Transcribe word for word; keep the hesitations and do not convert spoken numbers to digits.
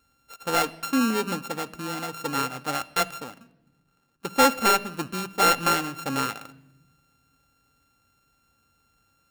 The like two movements of a piano sonata that are excellent. The first half of the B-flat minor sonata.